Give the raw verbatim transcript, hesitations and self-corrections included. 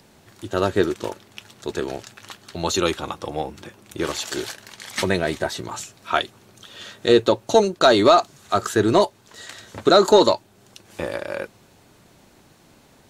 いただけるととても面白いかなと思うんで、よろしくお願いいたします。はい。えっと、今回はアクセルのプラグコード、え